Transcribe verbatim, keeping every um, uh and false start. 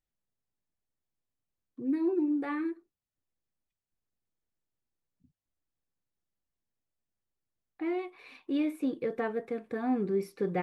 Não, não dá. É, e assim, eu tava tentando estudar